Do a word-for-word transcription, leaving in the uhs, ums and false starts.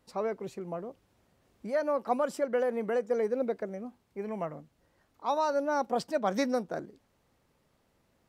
ಸಾವಯವ ಕೃಷಿಲಿ ಮಾಡು, ಏನು ಕಮರ್ಷಿಯಲ್ ಬೆಳೆ ನೀನು ಬೆಳೀತಿಲ್ಲ ಇದನ್ನು ಬೇಕಾದ್ರೆ ನೀನು ಇದನ್ನು ಮಾಡು. ಅವ ಅದನ್ನು ಪ್ರಶ್ನೆ ಬರೆದಿದ್ದಂತ ಅಲ್ಲಿ